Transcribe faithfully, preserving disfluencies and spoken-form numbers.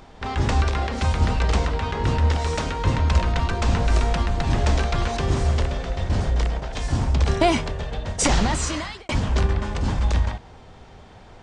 ええ、邪魔しないで。